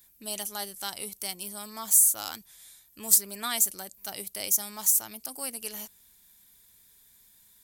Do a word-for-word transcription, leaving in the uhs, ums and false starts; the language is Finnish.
meidät laitetaan yhteen isoon massaan. Musliminaiset laitetaan yhteen isoon massaan, mutta on kuitenkin lähes